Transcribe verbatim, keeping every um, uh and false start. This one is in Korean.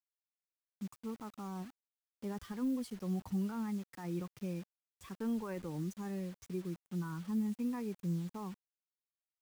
그러다가 내가 다른 곳이 너무 건강하니까 이렇게 작은 거에도 엄살을 부리고 있구나 하는 생각이 들면서